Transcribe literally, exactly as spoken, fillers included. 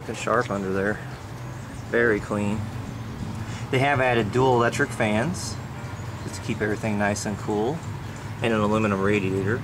Look sharp under there. Very clean. They have added dual electric fans just to keep everything nice and cool, and an aluminum radiator.